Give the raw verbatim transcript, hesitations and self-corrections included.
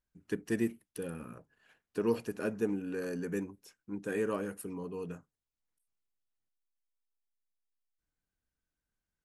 تبتدي ت- تروح تتقدم ل- لبنت. انت ايه رأيك في الموضوع ده؟